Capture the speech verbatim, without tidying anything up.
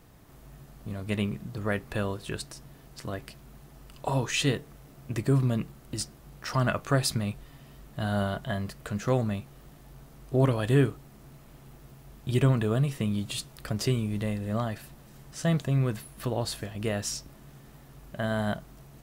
you know, getting the red pill is just, it's like, oh shit, the government is trying to oppress me uh, and control me. What do I do? You don't do anything, you just continue your daily life. Same thing with philosophy, I guess. Uh,